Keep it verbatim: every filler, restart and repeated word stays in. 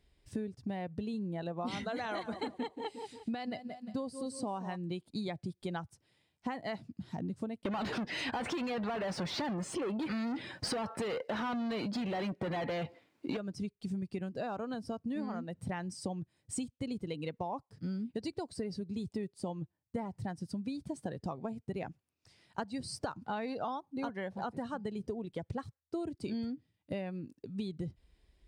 fult med bling eller vad handlar det om? Men då så sa Henrik i artikeln att Hen- äh, Henrik von Eckermann att King Edward är så känslig mm. så att eh, han gillar inte när det ja, men trycker för mycket runt öronen, så att nu mm. har han ett trend som sitter lite längre bak. Mm. Jag tyckte också det såg lite ut som det här trendet som vi testade ett tag. Vad hette det? Adjusta. Ja, ja det gjorde att, det faktiskt. Att det hade lite olika plattor typ mm. um, vid